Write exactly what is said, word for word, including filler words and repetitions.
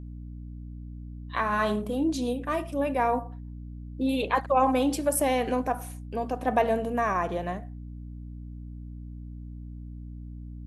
Ah, entendi. Ai, que legal. E atualmente você não tá, não tá trabalhando na área, né?